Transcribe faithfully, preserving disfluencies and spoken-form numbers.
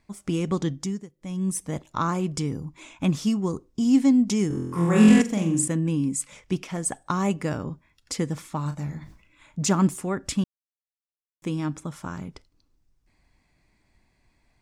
be able to do the things that I do, and he will even do greater things than these because I go to the Father. John fourteen, the Amplified.